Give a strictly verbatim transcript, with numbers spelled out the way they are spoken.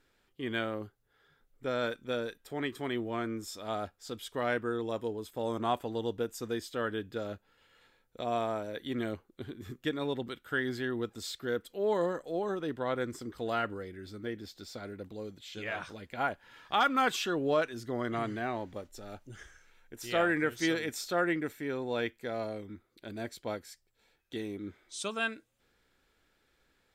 you know, the the twenty twenty-one's uh, subscriber level was falling off a little bit, so they started, uh, uh, you know, getting a little bit crazier with the script, or or they brought in some collaborators and they just decided to blow the shit yeah. up. Like I, I'm not sure what is going on now, but uh, it's starting yeah, to feel some... it's starting to feel like um, an Xbox game. So then,